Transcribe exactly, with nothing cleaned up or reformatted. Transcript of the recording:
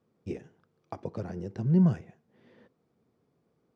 є, а покарання там немає.